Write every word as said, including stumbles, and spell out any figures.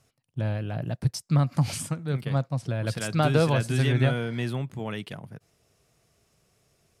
la, la, la petite maintenance, okay. maintenance la, la petite main d'œuvre. C'est la deuxième euh, maison pour Leica en fait.